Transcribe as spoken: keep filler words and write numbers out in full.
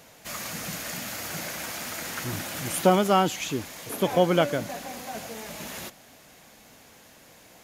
Ustamiz ana shu kishi. Usta Qobil aka.